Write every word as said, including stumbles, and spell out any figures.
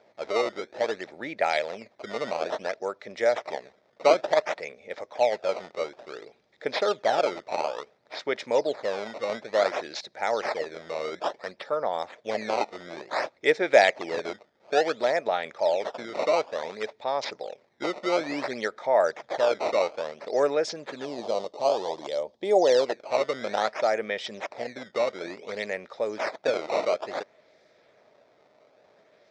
Avoid repetitive redialing to minimize network congestion. Try texting if a call doesn't go through. Conserve battery power. Switch mobile phones on devices to power-saving mode and turn off when not in use. If evacuated, forward landline calls to your cell phone if possible. If you're using your car to charge cell phones or listen to news on the car radio, be aware that carbon monoxide emissions can be deadly in an enclosed space such as